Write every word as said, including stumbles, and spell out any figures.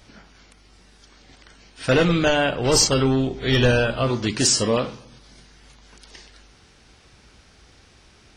فلما وصلوا إلى أرض كسرى